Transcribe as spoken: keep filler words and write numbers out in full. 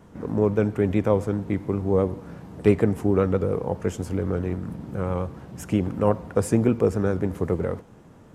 More than twenty thousand people who have taken food under the Operation Suleimani uh, scheme. Not a single person has been photographed.